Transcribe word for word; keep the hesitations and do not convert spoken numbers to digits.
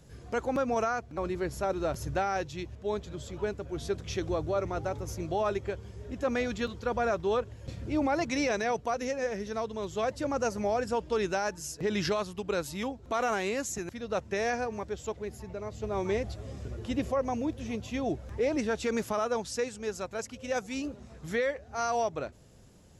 Para comemorar o aniversário da cidade, ponte dos cinquenta por cento que chegou agora, uma data simbólica, e também o Dia do Trabalhador. E uma alegria, né? O padre Reginaldo Manzotti é uma das maiores autoridades religiosas do Brasil, paranaense, filho da terra, uma pessoa conhecida nacionalmente, que de forma muito gentil, ele já tinha me falado há uns seis meses atrás que queria vir ver a obra.